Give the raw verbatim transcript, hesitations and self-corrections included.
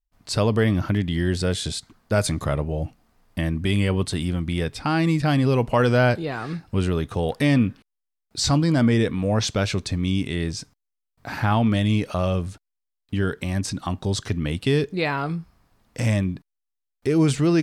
celebrating one hundred years, that's just, that's incredible. And being able to even be a tiny, tiny little part of that yeah. was really cool. And something that made it more special to me is how many of your aunts and uncles could make it. Yeah. And it was really